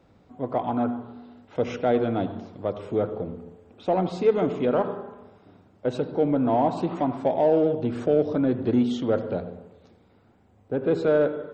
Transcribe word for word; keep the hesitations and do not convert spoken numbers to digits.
ook 'n ander verskeidenheid wat voorkom. Psalm sewe en veertig is 'n kombinasie van veral die volgende drie soorte. Dit is 'n